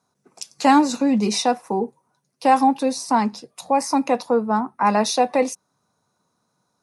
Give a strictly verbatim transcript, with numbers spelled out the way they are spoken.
quinze rue des Chaffaulds, quarante-cinq, trois cent quatre-vingts à La Chapelle-Saint-Jean